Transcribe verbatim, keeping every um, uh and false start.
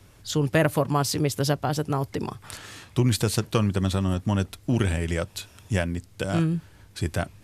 sun performanssi, mistä sä pääset nauttimaan. Tunnistat sä tuon, mitä mä sanoin, että monet urheilijat jännittää mm. sitä